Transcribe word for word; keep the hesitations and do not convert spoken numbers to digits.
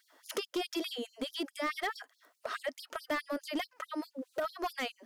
ती केटीले हिन्दी गीत गाएर भारतीय प्रधानमन्त्रीलाई प्रमुख बनाइन्।